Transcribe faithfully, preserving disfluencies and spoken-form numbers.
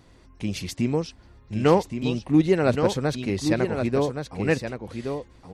que insistimos, no insistimos, incluyen a las no personas que se han acogido a un ERTE.